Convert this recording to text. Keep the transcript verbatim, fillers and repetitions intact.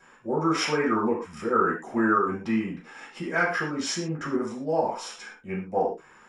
Warder Slater looked very queer indeed. He actually seemed to have lost in bulk.